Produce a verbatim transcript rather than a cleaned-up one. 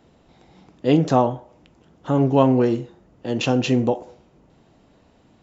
Eng Tow Han Guangwei and Chan Chin Bock